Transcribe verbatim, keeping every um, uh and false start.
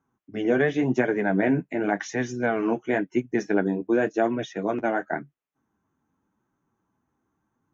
Millores i enjardinament en l'accés del nucli antic des de l'avinguda Jaume segon d'Alacant.